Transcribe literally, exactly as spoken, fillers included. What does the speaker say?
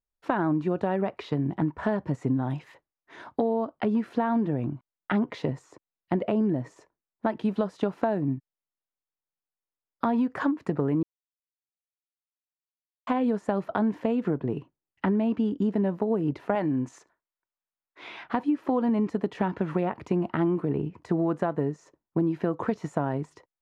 found your direction and purpose in life? Or are you floundering, anxious, and aimless, like you've lost your phone? Are you comfortable in compare yourself unfavourably and maybe even avoid friends? Have you fallen into the trap of reacting angrily towards others when you feel criticised